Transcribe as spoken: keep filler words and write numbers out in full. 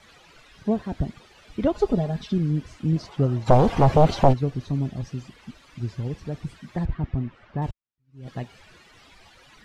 What happened? It also could have actually mixed, mixed your result, like mixed your result with someone else's results. Like if that happened, that yeah, like